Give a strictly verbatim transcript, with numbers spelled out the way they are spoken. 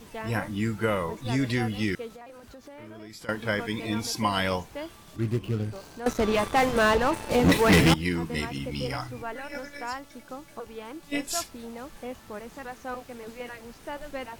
Yeah, you go. You do you. Really start typing and smile. Ridiculous. No sería tan malo. Es bueno. Maybe you, maybe me on. Su valor nostálgico o bien es fino. Es por esa razón que me hubiera gustado ver a